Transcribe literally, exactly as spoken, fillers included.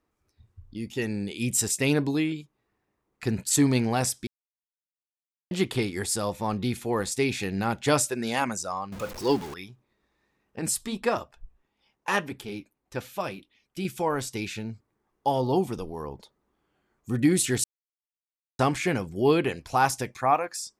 You can eat sustainably, consuming less beef. Educate yourself on deforestation, not just in the Amazon, but globally. And speak up. Advocate to fight deforestation all over the world. Reduce your consumption of wood and plastic products.